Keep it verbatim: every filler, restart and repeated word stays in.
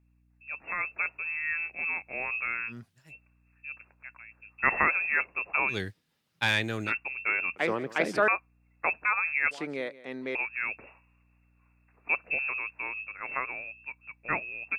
I know not. I, so I'm excited. I started watching it and made.